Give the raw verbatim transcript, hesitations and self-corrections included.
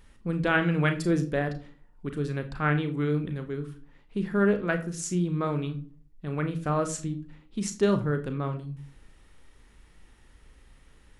When Diamond went to his bed, which was in a tiny room in the roof, he heard it like the sea moaning, and when he fell asleep, he still heard the moaning.